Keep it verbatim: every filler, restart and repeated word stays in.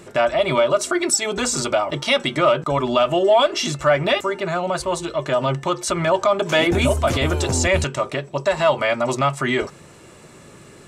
that. Anyway, let's freaking see what this is about. It can't be good. Go to level one. She's pregnant. Freaking hell am I supposed to do? Okay, I'm gonna put some milk on the baby. Nope, I gave it to Santa took it. What the hell, man? That was not for you.